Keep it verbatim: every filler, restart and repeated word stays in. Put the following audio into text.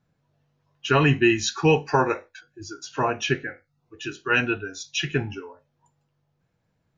Jollibee's core product is its fried chicken, which is branded as Chickenjoy.